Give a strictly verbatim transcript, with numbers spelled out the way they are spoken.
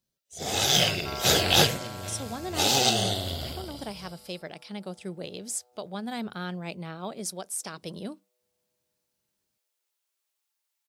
So, so one that I, I don't know that I have a favorite. I kind of go through waves, but one that I'm on right now is What's Stopping You.